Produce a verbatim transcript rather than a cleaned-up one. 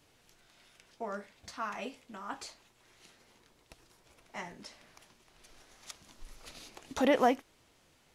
or tie knot, and put it like